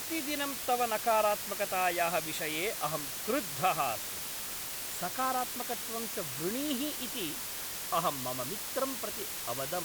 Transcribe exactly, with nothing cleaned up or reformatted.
प्रतिदिनं तव नकारात्मकतायाः विषये अहं क्रुद्धः अस्मि। सकारात्मकत्वं च वृणीहि इति अहं मम मित्रं प्रति अवदम्।